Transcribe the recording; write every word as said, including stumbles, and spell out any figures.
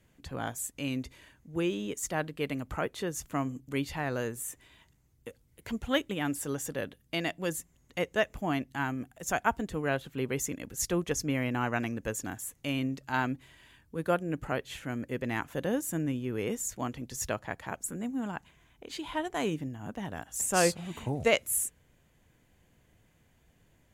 to us, and we started getting approaches from retailers completely unsolicited, and it was at that point, um, so up until relatively recent, it was still just Mary and I running the business, and um, we got an approach from Urban Outfitters in the U S wanting to stock our cups, and then we were like, actually, how do they even know about us? So, so cool. that's